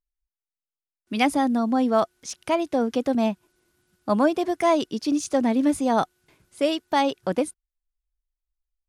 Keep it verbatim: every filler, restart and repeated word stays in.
皆さんの思いをしっかりと受け止め、思い出深い一日となりますよう、精一杯お手伝い